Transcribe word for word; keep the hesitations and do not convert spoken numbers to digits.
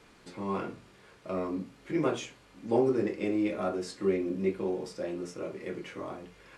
time. Um, pretty much longer than any other string, nickel or stainless, that I've ever tried.